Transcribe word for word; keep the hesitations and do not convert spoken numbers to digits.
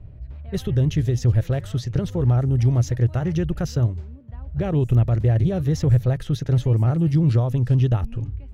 Estudante vê seu reflexo se transformar no de uma secretária de educação. Garoto na barbearia vê seu reflexo se transformar no de um jovem candidato.